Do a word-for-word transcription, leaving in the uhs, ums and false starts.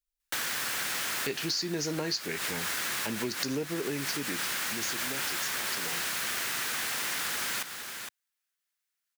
It was seen as an icebreaker and was deliberately included in the Cybernetics catalogue.